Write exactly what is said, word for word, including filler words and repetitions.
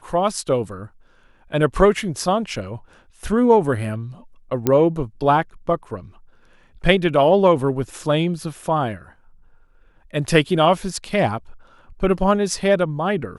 crossed over, and approaching Sancho, threw over him a robe of black buckram, painted all over with flames of fire, and taking off his cap, put upon his head a mitre